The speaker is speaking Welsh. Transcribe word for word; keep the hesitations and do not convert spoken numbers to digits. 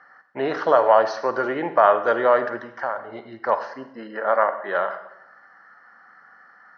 Ni chlywais fod yr un bardd erioed wedi canu i Goffi Du Arabia.